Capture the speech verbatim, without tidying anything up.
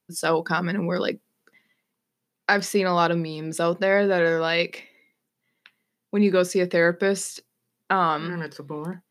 so common, and we're like, I've seen a lot of memes out there that are like, when you go see a therapist, um, and it's a bore.